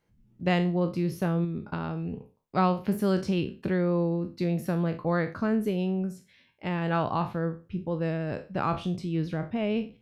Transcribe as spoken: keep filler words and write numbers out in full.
then we'll do some, um, I'll facilitate through doing some like auric cleansings, and I'll offer people the, the option to use rapé.